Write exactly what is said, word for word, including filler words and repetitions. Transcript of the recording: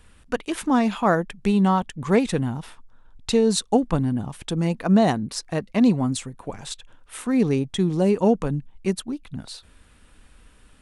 But if my heart be not great enough, 'tis open enough to make amends at anyone's request, freely to lay open its weakness.